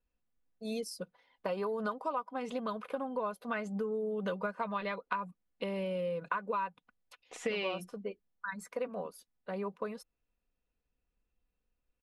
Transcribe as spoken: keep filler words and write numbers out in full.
Isso. Daí eu não coloco mais limão porque eu não gosto mais do, do guacamole a- a- é, aguado. Eu Sei. gosto dele mais cremoso. Daí eu ponho.